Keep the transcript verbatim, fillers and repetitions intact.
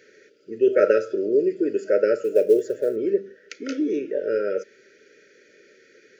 e do cadastro único e dos cadastros da Bolsa Família. E as